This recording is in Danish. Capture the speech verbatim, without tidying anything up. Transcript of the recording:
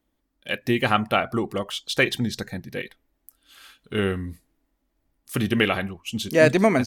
at det ikke er ham, der er Blå Bloks statsministerkandidat. Øhm, fordi det melder han jo sådan set. Ja, det må man